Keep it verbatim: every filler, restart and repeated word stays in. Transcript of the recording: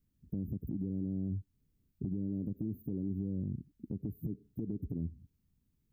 tam fakt udělaná, udělaná takovým stylem, že jako se tě dotkne.